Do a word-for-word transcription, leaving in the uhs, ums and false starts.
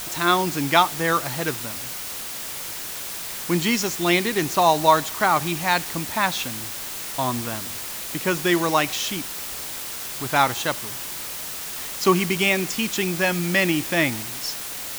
towns and got there ahead of them. When Jesus landed and saw a large crowd, he had compassion on them because they were like sheep without a shepherd. So he began teaching them many things.